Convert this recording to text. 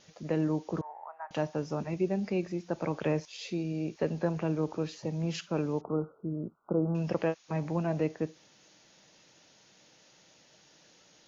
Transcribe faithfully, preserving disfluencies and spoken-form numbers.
de lucru în această zonă. Evident că există progres și se întâmplă lucruri și se mișcă lucruri și trăim într-o perioadă mai bună decât